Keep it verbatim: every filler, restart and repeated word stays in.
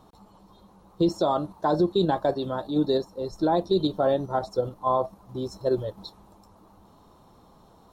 His son Kazuki Nakajima uses a slightly different version of this helmet.